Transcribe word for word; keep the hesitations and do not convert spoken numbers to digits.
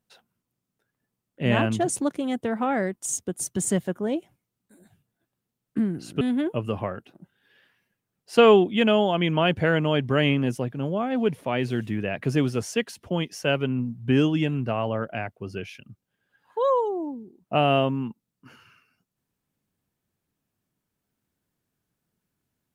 And not just looking at their hearts, but specifically mm-hmm. of the heart. So, you know, I mean, my paranoid brain is like, no, why would Pfizer do that? Because it was a six point seven billion dollars acquisition. Woo. Um,